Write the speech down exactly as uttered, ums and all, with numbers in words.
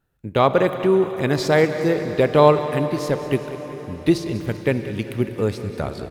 Dabur active اٮ۪نٛایسِڈ تہٕ Dettol anti septic ڈس infectant liquid ٲسۍ نہٕ تازٕ۔